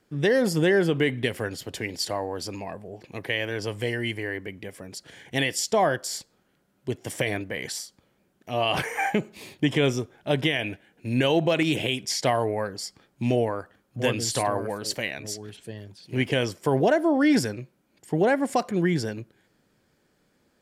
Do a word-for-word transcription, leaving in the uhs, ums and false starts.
There's there's a big difference between Star Wars and Marvel. Okay, there's a very, very big difference. And it starts with the fan base. Uh, because, again, nobody hates Star Wars more, more than, than Star, Star Wars fans. Star Wars fans. Yeah. Because for whatever reason, for whatever fucking reason,